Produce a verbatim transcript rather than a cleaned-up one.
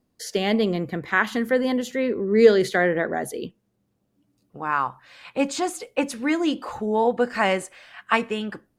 understanding and compassion for the industry really started at Resy. Wow. It's just, it's really cool because I think